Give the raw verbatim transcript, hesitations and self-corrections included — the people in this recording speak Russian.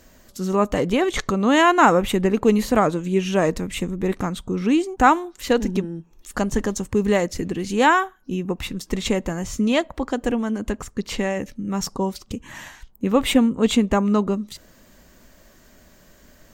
золотая девочка, но и она вообще далеко не сразу въезжает вообще в американскую жизнь. Там все-таки mm-hmm. в конце концов появляются и друзья, и, в общем, встречает она снег, по которому она так скучает, московский. И, в общем, очень там много